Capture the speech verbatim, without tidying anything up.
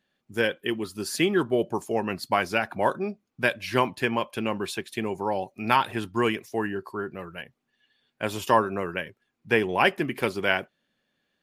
that it was the Senior Bowl performance by Zach Martin that jumped him up to number sixteen overall, not his brilliant four-year career at Notre Dame as a starter at Notre Dame. They liked him because of that.